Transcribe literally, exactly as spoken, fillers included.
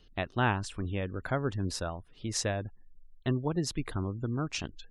At last, when he had recovered himself, he said, "And what is become of the merchant?"